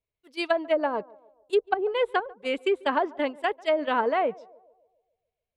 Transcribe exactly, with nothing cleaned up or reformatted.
जीवन देलक। ई पहिने सँ बेसी सहज ढंग सँ चलि रहल अछि।